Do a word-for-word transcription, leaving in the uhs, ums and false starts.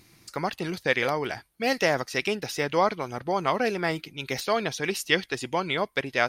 ka Martin Lutheri laule. Meeldejäävaks jäi kindlasti Eduardo Narbona orelimäng ning Estonia solist ja ühtlasi Bonni ooperiteatri